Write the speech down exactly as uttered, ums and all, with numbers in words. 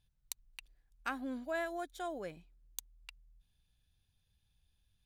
Ahuhɔe wotsɔ wɔe.